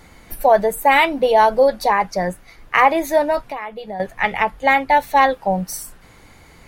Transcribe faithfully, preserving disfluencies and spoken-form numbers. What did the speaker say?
For the San Diego Chargers, Arizona Cardinals and Atlanta Falcons.